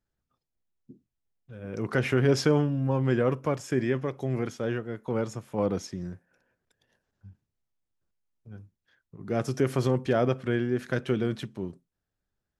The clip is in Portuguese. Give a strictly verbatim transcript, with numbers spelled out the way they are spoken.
É, o cachorro ia ser uma melhor parceria pra conversar e jogar a conversa fora, assim, né? É. O gato tu ia fazer uma piada pra ele e ele ia ficar te olhando, tipo.